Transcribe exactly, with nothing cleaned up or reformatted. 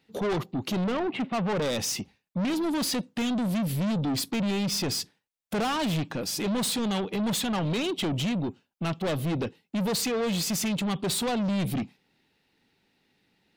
corpo que não te favorece, mesmo você tendo vivido experiências trágicas, emocional, emocionalmente, eu digo, na tua vida, e você hoje se sente uma pessoa livre,